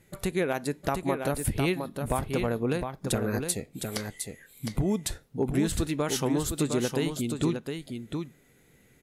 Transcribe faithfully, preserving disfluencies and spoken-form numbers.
থেকে রাজ্যের তাপমাত্রা ফের বাড়তে পারে বলে জানা যাচ্ছে জানা যাচ্ছে বুধ ও বৃহস্পতিবার সমস্ত জেলাতেই কিন্তু